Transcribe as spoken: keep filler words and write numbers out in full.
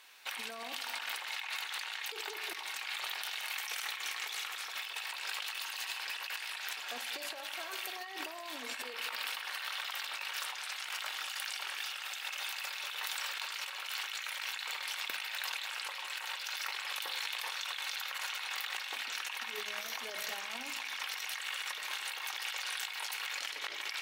No. Parce que ça sent très bon ici. Je vais mettre dedans.